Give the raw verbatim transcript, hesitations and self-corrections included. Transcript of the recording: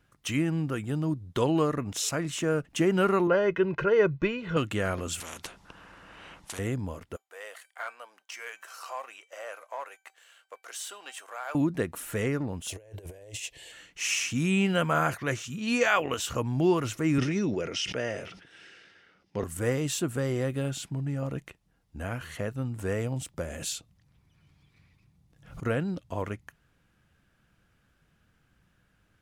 Jean the you know duller and salsha, Jane er a leg and cray a bee her gal as vad. Ve mor de bech anam jug chorry er orik, but personage roud eg veel ons rede wees, Schiene maagles jouwles gemoers ve ruw er spær. Maar wees weegas, monie orik, na gedden wij ons bijs. Ren orik.